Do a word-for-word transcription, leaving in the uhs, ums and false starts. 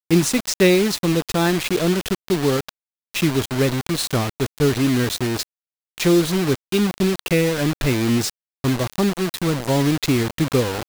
In six days from the time she undertook the work, she was ready to start the thirty nurses, chosen with infinite care and pains from the hundreds who had volunteered to go.